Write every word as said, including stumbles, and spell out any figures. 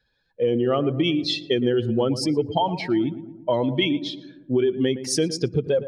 and you're on the beach and there's one single palm tree on the beach, would it make sense to put that